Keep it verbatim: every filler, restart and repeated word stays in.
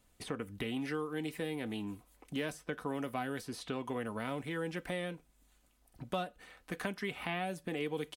sort of danger or anything. I mean, yes, the coronavirus is still going around here in Japan, but the country has been able to